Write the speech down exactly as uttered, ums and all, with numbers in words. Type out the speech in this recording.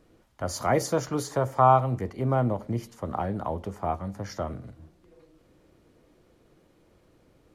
Das Reißverschlussverfahren wird immer noch nicht von allen Autofahrern verstanden.